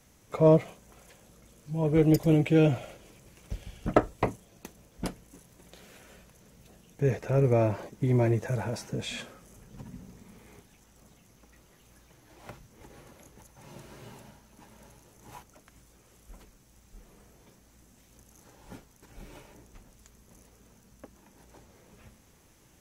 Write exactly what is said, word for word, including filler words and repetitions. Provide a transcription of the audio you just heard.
کار مابر میکنیم که بهتر و ایمنی تر هستش.